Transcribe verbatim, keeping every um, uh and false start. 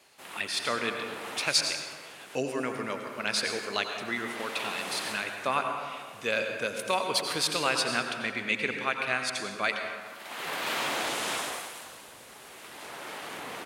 I started testing over and over and over. When I say over, like three or four times. And I thought, the, the thought was crystallized enough to maybe make it a podcast, to invite